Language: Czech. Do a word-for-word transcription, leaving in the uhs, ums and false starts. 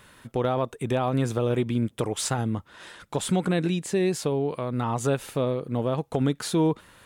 podávat ideálně s velrybým trusem. Kosmoknedlíci jsou název nového komiksu